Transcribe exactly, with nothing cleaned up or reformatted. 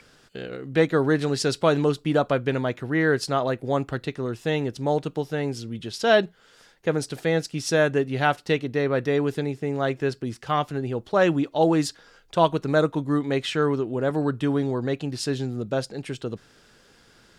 Uh, Baker originally says, probably the most beat up I've been in my career. It's not like one particular thing. It's multiple things, as we just said. Kevin Stefanski said that you have to take it day by day with anything like this, but he's confident he'll play. We always talk with the medical group, make sure that whatever we're doing, we're making decisions in the best interest of the